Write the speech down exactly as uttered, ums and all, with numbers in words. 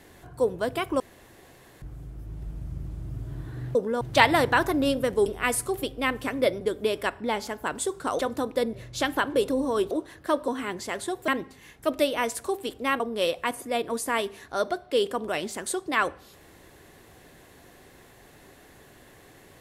cùng với các lô cùng lô. Trả lời báo Thanh niên về vụ iScoop Việt Nam khẳng định được đề cập là sản phẩm xuất khẩu. Trong thông tin, sản phẩm bị thu hồi không còn hàng sản xuất Anh. Công ty iScoop Việt Nam công nghệ Iceland Oxide ở bất kỳ công đoạn sản xuất nào.